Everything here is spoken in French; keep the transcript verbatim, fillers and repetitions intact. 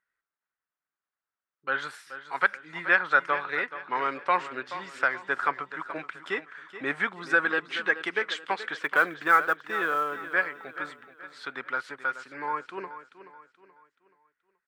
Bah, je s en fait, l'hiver, j'adorerais, mais en même temps, je me dis, ça risque d'être un peu plus compliqué. Mais vu que vous avez l'habitude à Québec, je pense que c'est quand même bien adapté euh, l'hiver et qu'on peut se, se déplacer facilement et tout, non?